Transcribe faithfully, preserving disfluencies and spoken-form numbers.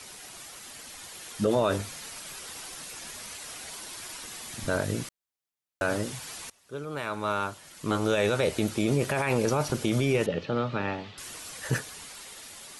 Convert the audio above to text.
Đúng rồi. Đấy. Đấy. Cứ lúc nào mà mà người có vẻ tím tím thì các anh lại rót cho tí bia để cho nó hòa.